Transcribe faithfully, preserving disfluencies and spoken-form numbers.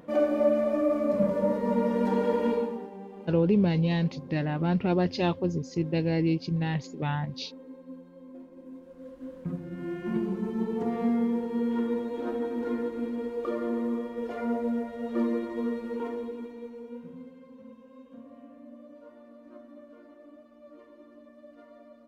Olimanya nti ddala abantu abakyakozesa eddagala ly'ekinnansi bangi.